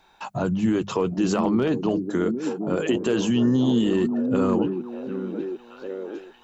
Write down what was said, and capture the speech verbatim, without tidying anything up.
a dû être désarmé. Donc, euh, États-Unis et euh,